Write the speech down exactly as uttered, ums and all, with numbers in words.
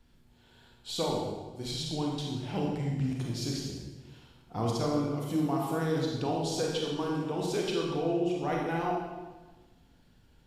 So this is going to help you be consistent. I was telling a few of my friends, don't set your money, don't set your goals right now